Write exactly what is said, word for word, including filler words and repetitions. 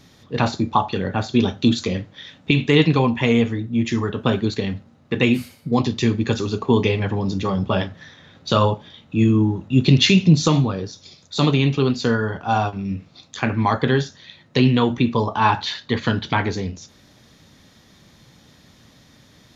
it has to be popular. It has to be like Goose Game. People, they didn't go and pay every YouTuber to play Goose Game, but they wanted to because it was a cool game everyone's enjoying playing. So you you can cheat in some ways. Some of the influencer um, kind of marketers, they know people at different magazines.